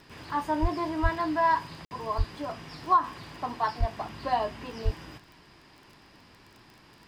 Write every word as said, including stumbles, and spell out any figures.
Asalnya dari mana, Mbak? Purworejo. Wah, tempatnya Pak Babi nih.